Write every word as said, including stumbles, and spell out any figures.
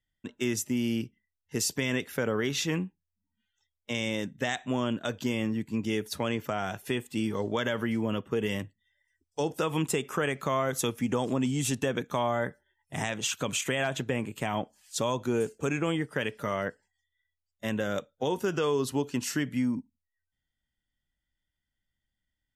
is the Hispanic Federation. And that one, again, you can give twenty-five, fifty or whatever you want to put in. Both of them take credit cards. So if you don't want to use your debit card and have it come straight out your bank account, it's all good. Put it on your credit card. And uh, both of those will contribute